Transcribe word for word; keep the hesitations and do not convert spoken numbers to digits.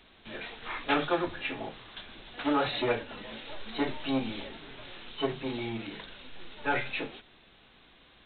Я вам скажу почему. Милосердие, терпение, терпеливее. Даже в чем?